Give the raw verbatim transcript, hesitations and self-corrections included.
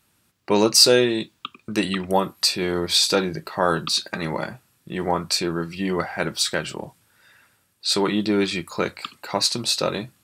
But let's say that you want to study the cards anyway. You want to review ahead of schedule. So what you do is you click Custom Study,